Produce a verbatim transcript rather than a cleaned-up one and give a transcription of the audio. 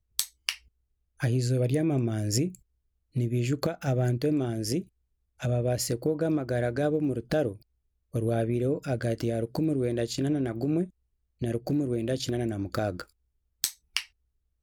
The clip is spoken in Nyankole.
Ah'eizooba ry'amamanzi nibaijuka abantu emanzi ababaase kwoga amagara gaabo omu rutaro orwabiireho ahagati ya rukumi rwenda kinaana na gumwe na rukumi rwenda kinaana na mukaaga.